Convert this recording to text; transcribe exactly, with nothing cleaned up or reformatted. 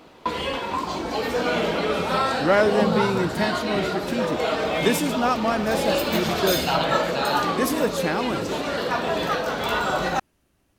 rather than being intentional and strategic. This is not my message to you because this is a challenge.